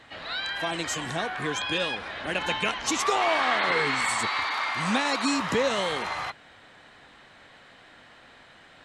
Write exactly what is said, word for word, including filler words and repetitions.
Finding some help. Here's Bill. Right up the gut. She scores! Maggie Bill.